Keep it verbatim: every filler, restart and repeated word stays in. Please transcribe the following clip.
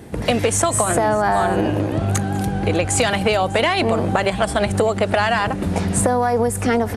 Empezó con, so, um, con lecciones de ópera y por varias razones tuvo que parar. So I was kind of